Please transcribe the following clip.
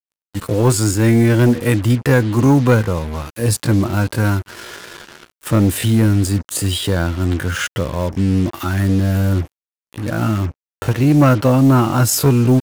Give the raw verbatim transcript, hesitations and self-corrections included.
Die große Sängerin Edita Gruberova ist im Alter von vierundsiebzig Jahren gestorben. Eine, ja, Primadonna assoluta.